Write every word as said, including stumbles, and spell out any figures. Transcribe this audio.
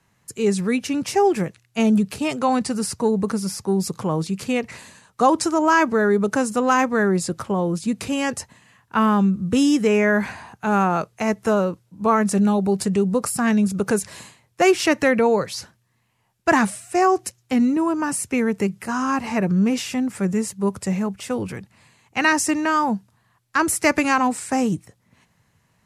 is reaching children, and you can't go into the school because the schools are closed. You can't go to the library because the libraries are closed. You can't um, be there uh, at the Barnes and Noble to do book signings because they shut their doors. But I felt and knew in my spirit that God had a mission for this book to help children. And I said, no, I'm stepping out on faith.